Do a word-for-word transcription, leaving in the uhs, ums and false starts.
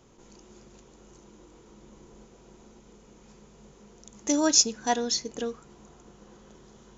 ты очень хороший друг